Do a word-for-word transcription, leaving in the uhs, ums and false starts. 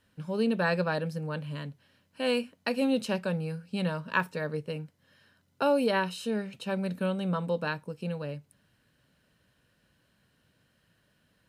and holding a bag of items in one hand. "Hey, I came to check on you, you know, after everything." "Oh, yeah, sure," Changmin could only mumble back, looking away.